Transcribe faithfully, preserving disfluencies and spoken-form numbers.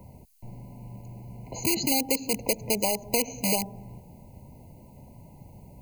Смешно ты шутка сказал, спасибо.